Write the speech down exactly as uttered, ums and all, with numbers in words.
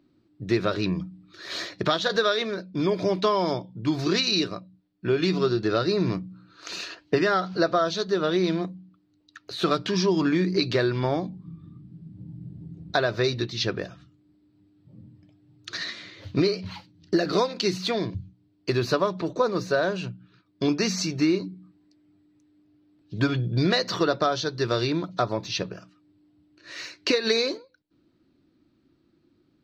Devarim. Et Parashat Devarim, non content d'ouvrir le livre de Devarim, eh bien, la Parashat Devarim sera toujours lue également à la veille de Tisha B'Av. Mais la grande question est de savoir pourquoi nos sages ont décidé de mettre la Parashat Devarim avant Tisha B'Av. Quelle est